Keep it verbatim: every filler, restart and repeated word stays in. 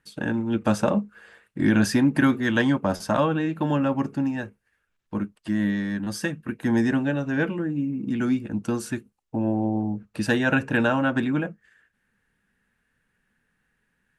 en el pasado. Y recién creo que el año pasado le di como la oportunidad. Porque, no sé, porque me dieron ganas de verlo y, y lo vi. Entonces, como quizá haya reestrenado una película.